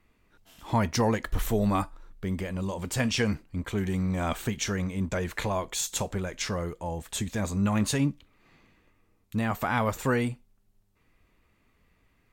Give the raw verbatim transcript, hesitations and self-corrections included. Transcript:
hydraulic performer, been getting a lot of attention, including uh, featuring in Dave Clarke's Top Electro of two thousand nineteen. Now for hour three.